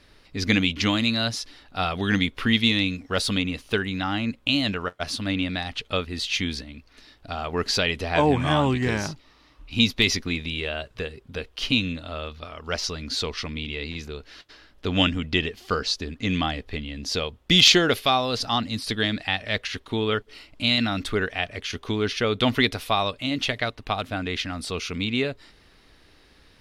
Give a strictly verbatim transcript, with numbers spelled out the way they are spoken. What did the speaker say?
is going to be joining us. Uh, we're going to be previewing WrestleMania thirty-nine and a WrestleMania match of his choosing. Uh, we're excited to have oh, him on because yeah. he's basically the uh, the the king of uh, wrestling social media. He's the the one who did it first, in, in my opinion. So be sure to follow us on Instagram at Extra Cooler and on Twitter at Extra Cooler Show. Don't forget to follow and check out the Pod Foundation on social media.